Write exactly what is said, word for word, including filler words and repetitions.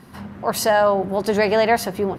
or so voltage regulator. So if you